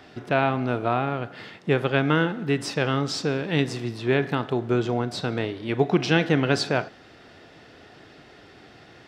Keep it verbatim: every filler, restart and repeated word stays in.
huit heures, neuf heures. Il y a vraiment des différences individuelles quant aux besoins de sommeil. Il y a beaucoup de gens qui aimeraient se faire